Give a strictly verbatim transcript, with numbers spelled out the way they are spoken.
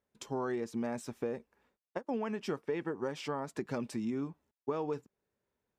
notorious Mass Effect. Ever wanted your favorite restaurants to come to you? Well, with